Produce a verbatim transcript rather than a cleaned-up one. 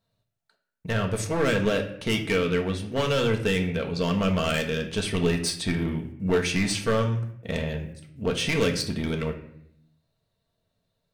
Now, before I let Kate go, there was one other thing that was on my mind, and it just relates to where she's from and what she likes to do in North